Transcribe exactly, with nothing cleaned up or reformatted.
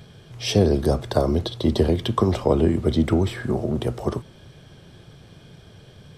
Shell gab damit die direkte Kontrolle über die Durchführung der Produktion.